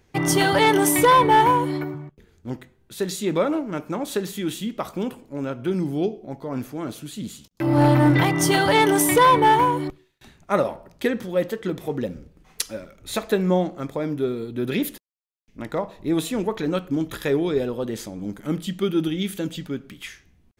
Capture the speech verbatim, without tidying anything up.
Donc celle-ci est bonne, maintenant celle-ci aussi, par contre, on a de nouveau, encore une fois, un souci ici. Alors, quel pourrait être le problème? euh, Certainement un problème de, de drift, d'accord? Et aussi on voit que la note monte très haut et elle redescend, donc un petit peu de drift, un petit peu de pitch.